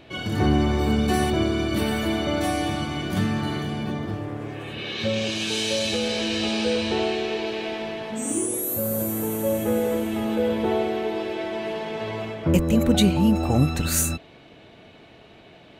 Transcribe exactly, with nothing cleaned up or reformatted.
É tempo de reencontros.